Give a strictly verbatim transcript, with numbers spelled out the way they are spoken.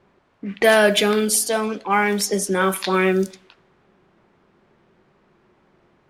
The Johnstone Arms is now farm.